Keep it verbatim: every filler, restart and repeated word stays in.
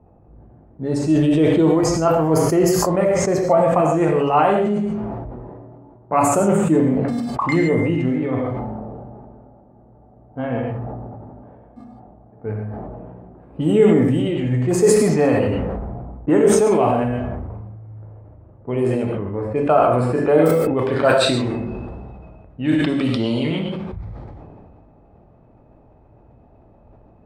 Nesse vídeo aqui eu vou ensinar para vocês como é que vocês podem fazer live passando filme, né? Liga o vídeo aí, ó. É. Filme, vídeo, o que vocês quiserem. Pelo celular, né? Por exemplo, você, tá, você pega o aplicativo YouTube Gaming.